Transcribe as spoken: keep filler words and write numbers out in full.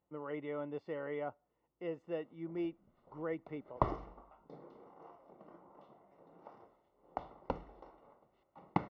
the radio in this area is that you meet great people.